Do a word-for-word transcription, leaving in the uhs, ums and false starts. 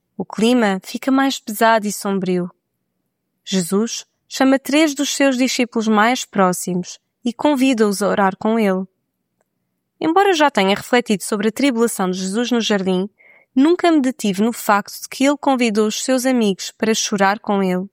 O clima fica mais pesado e sombrio. Jesus chama três dos seus discípulos mais próximos e convida-os a orar com ele. Embora já tenha refletido sobre a tribulação de Jesus no jardim, nunca me detive no facto de que ele convidou os seus amigos para chorar com ele.